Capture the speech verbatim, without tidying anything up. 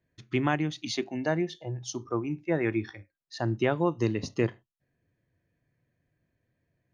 primarios y secundarios en su provincia de origen, Santiago del Ester.